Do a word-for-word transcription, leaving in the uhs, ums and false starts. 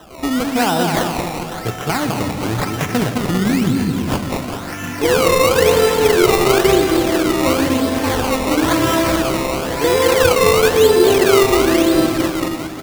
In the clouds, the cloud bumpers collect the moon.